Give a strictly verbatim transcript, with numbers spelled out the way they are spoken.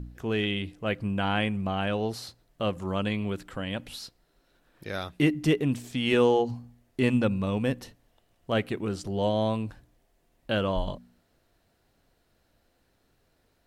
like nine miles of running with cramps. Yeah. It didn't feel in the moment like it was long at all.